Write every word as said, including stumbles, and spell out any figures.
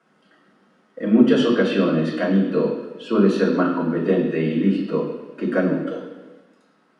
En muchas ocasiones, Canito suele ser más competente y listo que Canuto.